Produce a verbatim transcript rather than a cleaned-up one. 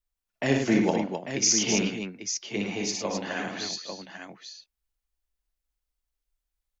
Everyone, Everyone is, is king, king is king in his own house. Own house.